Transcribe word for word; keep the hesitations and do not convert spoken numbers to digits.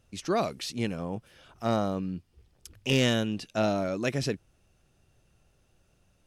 these drugs, you know. Um, and uh, like I said,